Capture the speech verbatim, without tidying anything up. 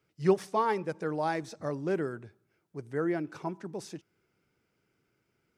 you'll find that their lives are littered with very uncomfortable situations.